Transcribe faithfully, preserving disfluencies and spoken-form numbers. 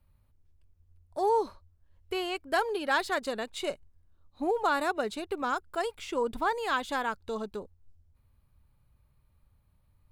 ઓહ, તે એકદમ નિરાશાજનક છે. હું મારા બજેટમાં કંઈક શોધવાની આશા રાખતો હતો.